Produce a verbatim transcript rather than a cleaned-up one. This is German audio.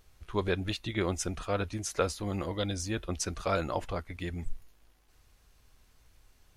Tour werden wichtige und zentrale Dienstleistungen organisiert und zentral in Auftrag gegeben.